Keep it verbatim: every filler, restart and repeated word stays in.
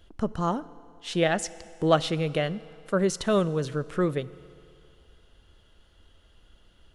"Papa?" she asked, blushing again, for his tone was reproving.